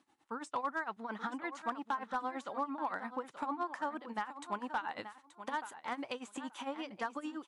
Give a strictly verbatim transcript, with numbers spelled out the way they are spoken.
First order of one hundred twenty-five dollars or more with promo code M A C twenty-five. That's M A C K W